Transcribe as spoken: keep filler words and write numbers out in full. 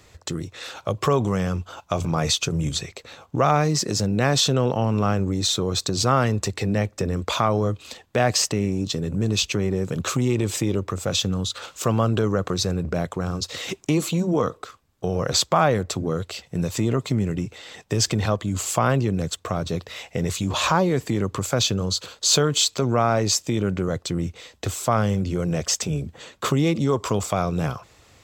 a program of Maestro Music. Rise is a national online resource designed to connect and empower backstage and administrative and creative theater professionals from underrepresented backgrounds. If you work or aspire to work in the theater community, this can help you find your next project. And if you hire theater professionals, search the Rise Theater Directory to find your next team. Create your profile now.